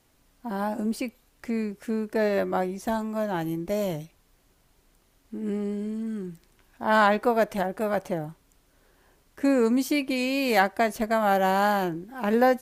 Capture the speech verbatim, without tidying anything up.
아, 음식 그 그게 막 이상한 건 아닌데. 음. 아, 알 것 같아요. 알 것 같아요. 그 음식이 아까 제가 말한 알러